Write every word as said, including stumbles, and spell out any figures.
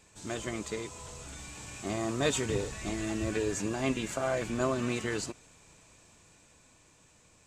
measuring tape and measured it, and it is ninety-five millimeters.